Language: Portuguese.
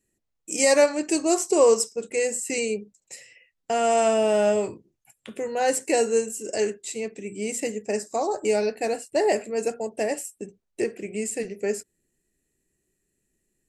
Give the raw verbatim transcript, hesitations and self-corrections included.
E era muito gostoso, porque assim, ah, por mais que às vezes eu tinha preguiça de ir pra escola, e olha que era C D F, mas acontece de ter preguiça de ir pra